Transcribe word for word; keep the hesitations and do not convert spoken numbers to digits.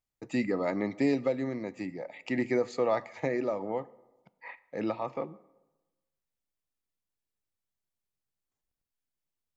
نتيجة بقى، ننتقل بقى اليوم النتيجة. احكي لي كده بسرعة كده ايه الأخبار؟ ايه اللي حصل؟